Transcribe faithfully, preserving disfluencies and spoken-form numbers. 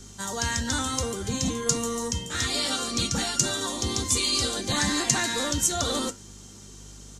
àwa náà ò ríro ayé ò ní pẹ́ gan ohun tí ò dára ohun tí ò